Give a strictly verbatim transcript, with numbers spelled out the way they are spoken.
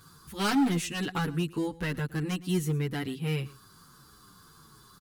Afghan national army کو پیدا کرنے کی ذمہ داری ہے۔